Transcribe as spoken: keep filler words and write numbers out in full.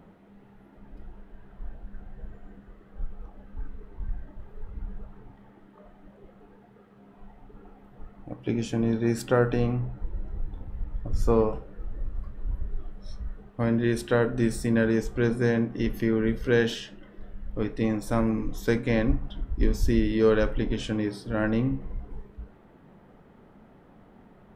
Application is restarting. So when restart, this scenario is present. If you refresh within some second, you see your application is running.